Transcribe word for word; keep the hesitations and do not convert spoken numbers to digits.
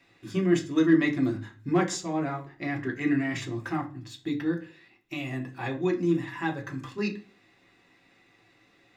Humorous delivery make him a much sought out after international conference speaker, and I wouldn't even have a complete